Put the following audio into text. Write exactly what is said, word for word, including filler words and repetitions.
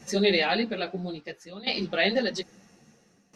azioni reali per la comunicazione, il brand e la gestione